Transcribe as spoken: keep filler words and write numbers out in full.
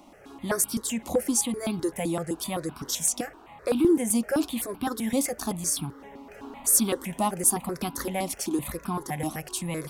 L'Institut professionnel de tailleurs de pierre de Pučišća est l'une des écoles qui font perdurer cette tradition. Si la plupart des cinquante-quatre élèves qui le fréquentent à l'heure actuelle